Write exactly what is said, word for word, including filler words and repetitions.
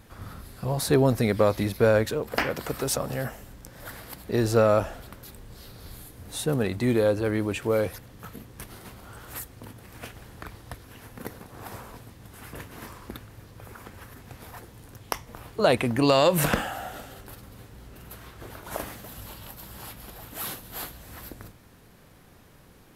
I will say one thing about these bags. Oh, I forgot to put this on here. Is uh, so many doodads every which way. Like a glove.